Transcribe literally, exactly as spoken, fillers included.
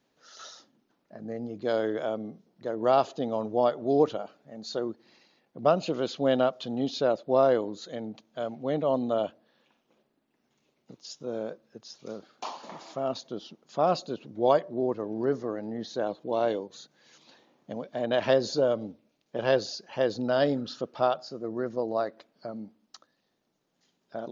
And then you go um, go rafting on white water. And so a bunch of us went up to New South Wales and um, went on the it's the it's the fastest fastest whitewater river in New South Wales, and and it has um, it has has names for parts of the river like um, uh,